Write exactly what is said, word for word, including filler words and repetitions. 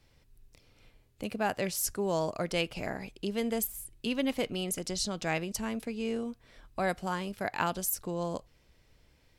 Think about their school or daycare. Even this, even if it means additional driving time for you or applying for out of school